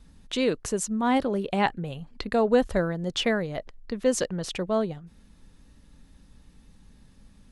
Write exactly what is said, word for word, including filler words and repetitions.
Jukes is mightily at me to go with her in the chariot to visit Mister William.